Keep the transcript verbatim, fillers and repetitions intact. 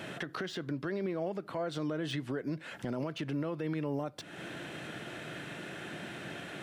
Chris, have been bringing me all the cards and letters you've written, and I want you to know they mean a lot to